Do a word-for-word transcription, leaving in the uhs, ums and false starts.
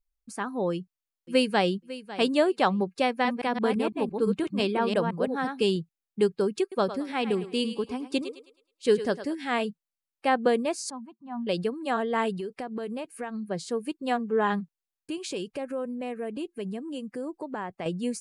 xã hội. Vì vậy, hãy nhớ chọn một chai vang Cabernet một tuần trước ngày lao động của Hoa Kỳ, được tổ chức vào thứ hai đầu tiên của tháng chín. Sự thật thứ hai, Cabernet Sauvignon lại giống nho lai giữa Cabernet Franc và Sauvignon Blanc. Tiến sĩ Carol Meredith và nhóm nghiên cứu của bà tại U